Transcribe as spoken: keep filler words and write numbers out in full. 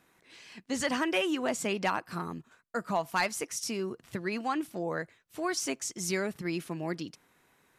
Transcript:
Visit Hyundai U S A dot com or call five six two, three one four, four six zero three for more details.